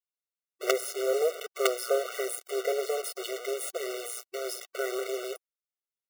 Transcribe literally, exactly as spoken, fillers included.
This unit also has intelligence duties and is used primarily